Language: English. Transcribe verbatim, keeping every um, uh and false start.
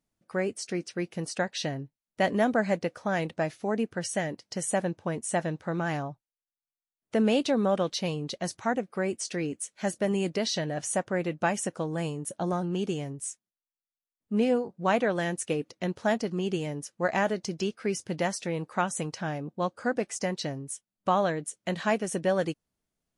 Great Streets reconstruction, that number had declined by forty percent to seven point seven per mile. The major modal change as part of Great Streets has been the addition of separated bicycle lanes along medians. New, wider landscaped and planted medians were added to decrease pedestrian crossing time, while curb extensions, bollards, and high visibility